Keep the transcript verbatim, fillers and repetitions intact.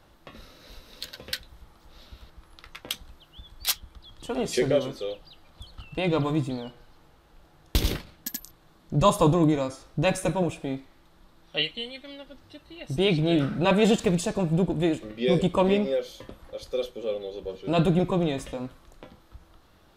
Czy nie ciekawe, czy co? Biega, bo widzimy. Dostał drugi raz. Dexter, pomóż mi. A ja nie wiem nawet, gdzie ty jesteś. Biegnij, na wieżyczkę, widzisz jaką dług, wież, Bie, długi komin? Biegniesz, aż straż pożarną zobaczysz. Na drugim kominie jestem.